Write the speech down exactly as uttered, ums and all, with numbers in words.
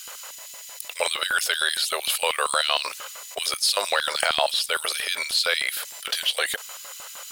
One of the bigger theories that was floated around was that somewhere in the house there was a hidden safe, potentially